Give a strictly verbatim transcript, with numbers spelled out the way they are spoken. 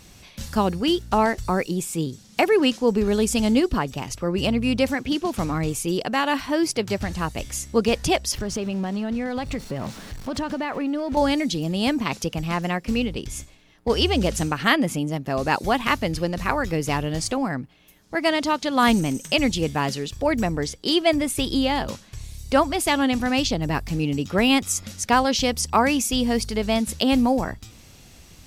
called We Are R E C. Every week, we'll be releasing a new podcast where we interview different people from R E C about a host of different topics. We'll get tips for saving money on your electric bill. We'll talk about renewable energy and the impact it can have in our communities. We'll even get some behind-the-scenes info about what happens when the power goes out in a storm. We're going to talk to linemen, energy advisors, board members, even the C E O. Don't miss out on information about community grants, scholarships, R E C-hosted events, and more.